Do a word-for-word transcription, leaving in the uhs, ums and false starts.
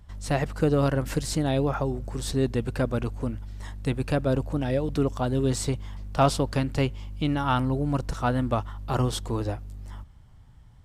saaxiibkeeda horan firsin ay waxa uu guursaday Deepika Padukone Deepika Padukone ayaa u dul qaaday weysay taasoo keentay in aan lagu marti qaadinba arooskooda